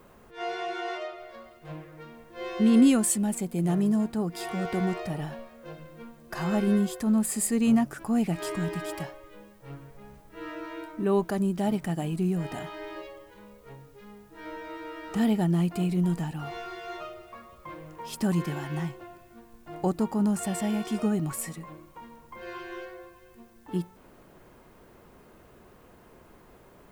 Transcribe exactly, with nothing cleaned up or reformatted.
耳を澄ませて波の音を聞こうと思ったら、代わりに人のすすり泣く声が聞こえてきた。廊下に誰かがいるようだ。誰が泣いているのだろう。一人ではない。男のささやき声もする。